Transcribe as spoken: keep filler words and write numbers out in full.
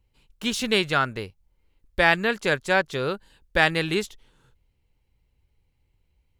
किश नेईं जानदे। पैनल चर्चा च पैनलिस्ट